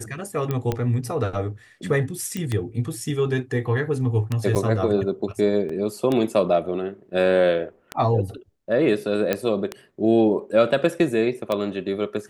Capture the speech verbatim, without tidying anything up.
cada célula do meu corpo é muito saudável. Tipo, é impossível, impossível de ter qualquer coisa no meu corpo que não Ter seja qualquer saudável. coisa, porque eu sou muito saudável, né? É, é, Au. so- é isso, é, é sobre. O, eu até pesquisei, você falando de livro, eu pesquisei.